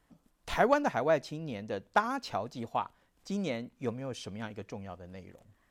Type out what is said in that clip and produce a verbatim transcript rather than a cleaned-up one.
台湾的海外青年的搭桥计划今年有没有什么样一个重要的内容？